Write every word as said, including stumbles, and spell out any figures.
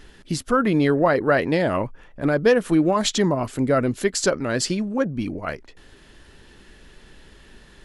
He's pretty near white right now, and I bet if we washed him off and got him fixed up nice, he would be white.